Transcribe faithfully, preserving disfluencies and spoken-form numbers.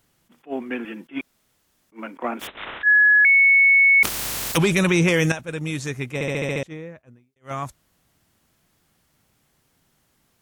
four million grants. Are we going to be hearing that bit of music again next year and the year after?